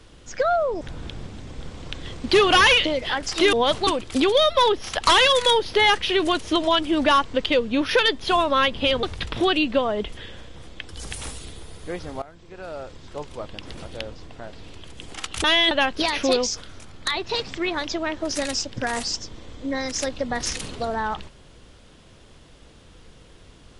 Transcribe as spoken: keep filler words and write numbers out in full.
Let's go! Dude, I, dude, I dude, what, Lude, you almost, I almost actually was the one who got the kill. You should have saw my kill. It looked pretty good. Grayson, why don't you get a scope weapon? Okay, a suppressed. Man, that's yeah, true. Takes, I take three hunting rifles and a suppressed, and then it's like the best loadout.